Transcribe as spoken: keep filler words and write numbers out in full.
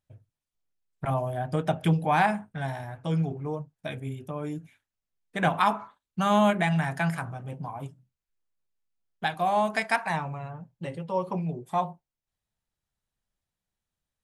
Rồi à, tôi tập trung quá là tôi ngủ luôn, tại vì tôi cái đầu óc nó đang là căng thẳng và mệt mỏi. Bạn có cái cách nào mà để cho tôi không ngủ không?